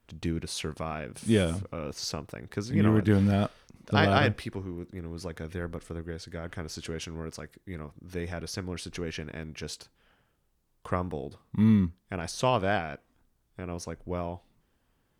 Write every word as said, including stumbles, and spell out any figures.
to do to survive yeah. uh, something. Because you, you know, were doing that. I, I had people who, you know, was like a there but for the grace of God kind of situation where it's like, you know, they had a similar situation and just crumbled. Mm. And I saw that and I was like, well,